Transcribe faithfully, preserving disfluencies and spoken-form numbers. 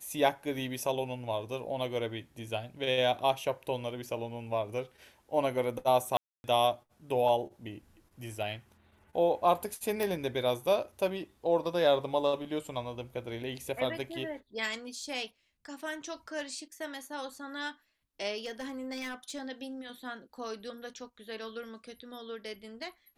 siyah gri bir salonun vardır. Ona göre bir dizayn. Veya ahşap tonları bir salonun vardır. Ona göre daha sade, daha doğal bir dizayn. O artık senin elinde biraz da. Tabii orada da yardım alabiliyorsun anladığım kadarıyla. İlk Evet seferdeki evet yani şey kafan çok karışıksa mesela o sana e, ya da hani ne yapacağını bilmiyorsan koyduğumda çok güzel olur mu kötü mü olur dediğinde